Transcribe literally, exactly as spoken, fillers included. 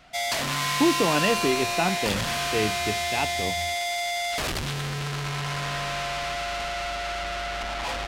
Justo en ese instante de descanso.